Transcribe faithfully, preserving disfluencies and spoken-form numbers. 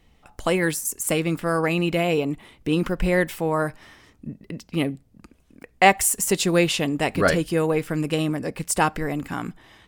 players saving for a rainy day and being prepared for, you know, X situation that could right. take you away from the game or that could stop your income.